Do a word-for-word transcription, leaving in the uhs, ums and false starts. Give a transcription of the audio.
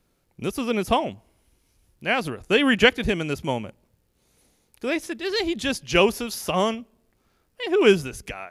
And this was in his home, Nazareth. They rejected him in this moment. Because they said, isn't he just Joseph's son? Hey, who is this guy?